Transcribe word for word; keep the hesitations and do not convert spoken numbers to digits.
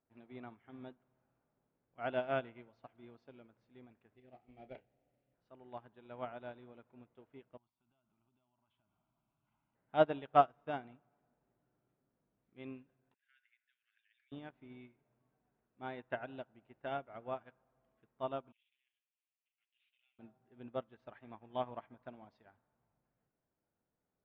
نبينا محمد وعلى آله وصحبه وسلم تسليما كثيرا. أما بعد، أسأل الله جل وعلا لي ولكم التوفيق والسداد والهدى والرشاد. هذا اللقاء الثاني من هذه الدورة العلمية في ما يتعلق بكتاب عوائق في الطلب من ابن برجس رحمه الله رحمة واسعة.